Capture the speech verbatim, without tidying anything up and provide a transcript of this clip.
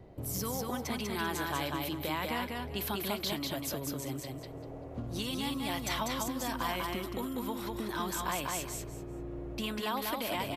So unter die Nase reiben wie Berge, die von Gletschern überzogen sind. Jenen Jahrtausende alten Unwuchten aus Eis, die im Laufe der